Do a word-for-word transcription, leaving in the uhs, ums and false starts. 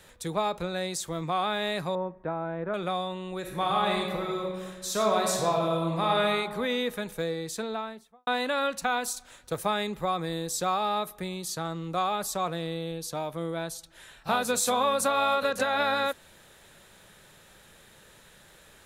to a place where my hope died along with my crew. So I swallow my grief and face life's final test to find promise of peace and the solace of rest as the souls of the dead